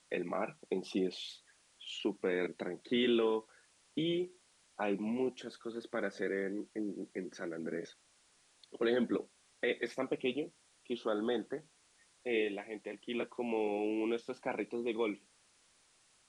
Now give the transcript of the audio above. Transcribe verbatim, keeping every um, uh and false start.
el mar en sí es súper tranquilo y hay muchas cosas para hacer en, en- en San Andrés. Por ejemplo, eh, es tan pequeño que usualmente eh, la gente alquila como uno de estos carritos de golf